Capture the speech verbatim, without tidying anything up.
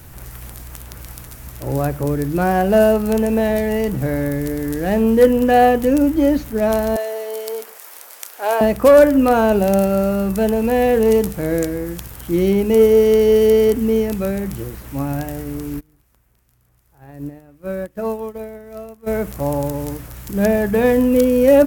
Oh, I courted my love and I married her, and didn't I do just right? I courted my love and I married her, she made me a Burgess wife. I never told her of her fault, nor durned me a